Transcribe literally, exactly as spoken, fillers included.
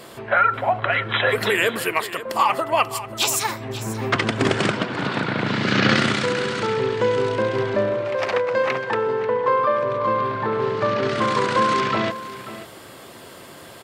Help, for Pete's sake. Quickly, Ebbs, we must depart at once. Yes, sir. Yes, sir.